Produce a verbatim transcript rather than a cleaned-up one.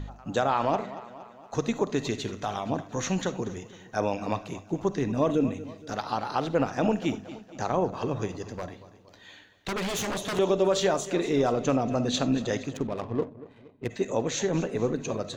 যারা আমার ক্ষতি করতে চেয়েছিল তারা আমার প্রশংসা করবে এবং আমাকে কুপথে নেওয়ার জন্য তারা আর আসবে না, এমনকি তারাও ভালো হয়ে যেতে পারে। তবে এই সমস্ত জগতবাসী, আজকের এই আলোচনা আপনাদের সামনে যাই কিছু বলা হলো, এতে অবশ্যই আমরা এভাবে চলা